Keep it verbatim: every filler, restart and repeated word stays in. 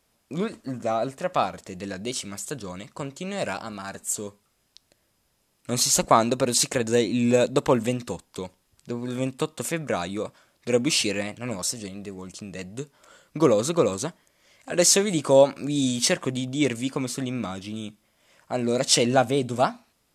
L'altra parte della decima stagione continuerà a marzo. Non si sa quando, però si crede il, dopo il ventotto. Dopo il ventotto febbraio dovrebbe uscire la nuova stagione di The Walking Dead. Goloso, golosa. Adesso vi dico, vi cerco di dirvi come sono le immagini. Allora, c'è la vedova,